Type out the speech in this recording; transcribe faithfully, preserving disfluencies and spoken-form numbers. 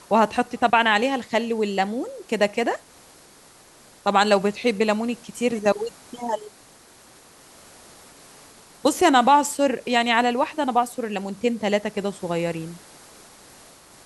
وهتحطي طبعا عليها الخل والليمون كده كده. طبعا لو بتحبي ليمون الكتير زودي فيها. بصي انا بعصر يعني على الواحده، انا بعصر الليمونتين ثلاثه كده صغيرين.